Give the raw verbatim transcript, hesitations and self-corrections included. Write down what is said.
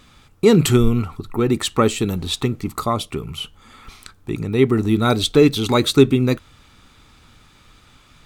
in tune with great expression and distinctive costumes. Being a neighbor to the United States is like sleeping next